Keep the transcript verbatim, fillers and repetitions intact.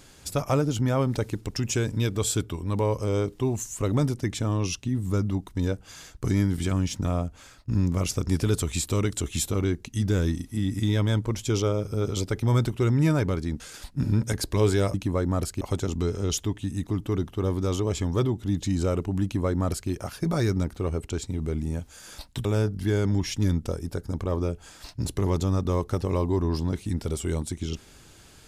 ale też miałem takie poczucie niedosytu, no bo e, tu fragmenty tej książki według mnie powinien wziąć na warsztat nie tyle co historyk, co historyk idei. I, i ja miałem poczucie, że, że takie momenty, które mnie najbardziej eksplozja Republiki Weimarskiej, chociażby sztuki i kultury, która wydarzyła się według Ricci za Republiki Weimarskiej, a chyba jednak trochę wcześniej w Berlinie, to ledwie muśnięta i tak naprawdę sprowadzona do katalogu różnych interesujących i rzeczy.